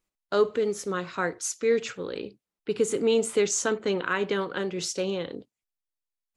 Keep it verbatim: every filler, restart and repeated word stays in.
opens my heart spiritually, because it means there's something I don't understand.